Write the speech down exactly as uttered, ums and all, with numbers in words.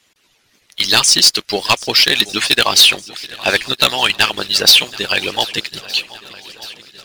Il insiste pour rapprocher les deux fédérations, avec notamment une harmonisation des règlements techniques.